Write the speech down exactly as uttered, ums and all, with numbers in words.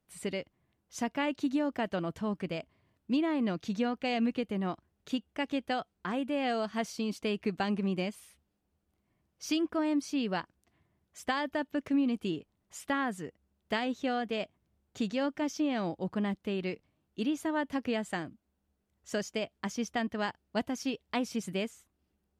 する社会起業家とのトークで、未来の起業家へ向けてのきっかけとアイデアを発信していく番組です。進行 エムシー はスタートアップコミュニティスターズ代表で起業家支援を行っている入澤拓也さん、そしてアシスタントは私アイシスです。